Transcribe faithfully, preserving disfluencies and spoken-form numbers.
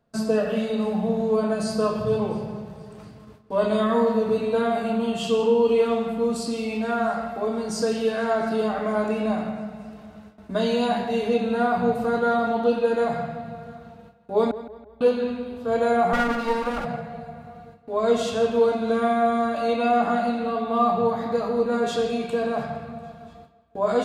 نستعينه ونستغفره ونعوذ بالله من شرور أنفسنا ومن سيئات أعمالنا. من يهده الله فلا مضل له ومن يضلل فلا هادي له، وأشهد أن لا إله إلا الله وحده لا شريك له، وأشهد